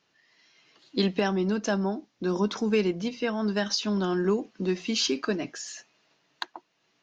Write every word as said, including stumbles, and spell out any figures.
Il permet notamment de retrouver les différentes versions d'un lot de fichiers connexes.